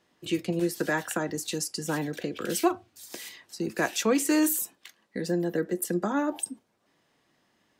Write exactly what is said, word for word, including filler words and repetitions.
You can use the back side as just designer paper as well. So you've got choices. Here's another bits and bobs.